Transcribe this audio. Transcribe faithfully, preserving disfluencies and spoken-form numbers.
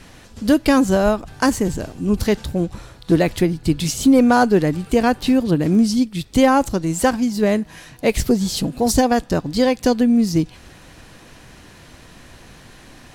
de quinze heures à seize heures. Nous traiterons de l'actualité du cinéma, de la littérature, de la musique, du théâtre, des arts visuels, expositions, conservateurs, directeurs de musées,